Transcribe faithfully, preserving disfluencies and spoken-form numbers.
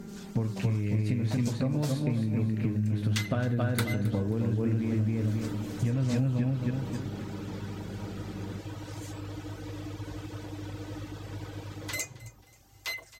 Porque, porque si nos enfocamos en lo que nuestros padres, padres nuestros abuelos vivieron, ya nos vamos, ya nos vamos, ya.